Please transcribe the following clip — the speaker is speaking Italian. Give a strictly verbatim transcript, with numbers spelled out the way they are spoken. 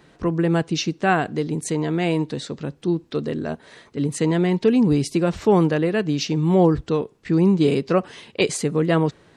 problematicità dell'insegnamento e soprattutto del, dell'insegnamento linguistico affonda le radici molto più indietro e, se vogliamo